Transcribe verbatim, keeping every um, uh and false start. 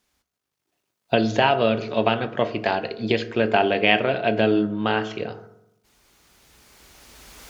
Els àvars ho van aprofitar i esclatà la guerra a Dalmàcia.